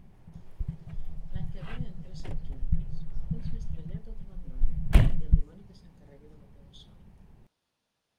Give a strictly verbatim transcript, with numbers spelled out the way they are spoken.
L'any que ve en tres centímetres. Tens més trellat o t'abandonen, i el dimoni que s'encarregui de la teva son.